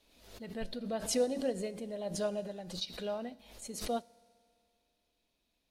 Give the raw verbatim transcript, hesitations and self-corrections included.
Le perturbazioni presenti nella zona dell'anticiclone si spostano